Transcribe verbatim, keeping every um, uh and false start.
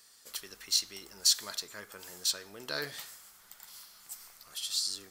to be the P C B and the schematic open in the same window. Let's just zoom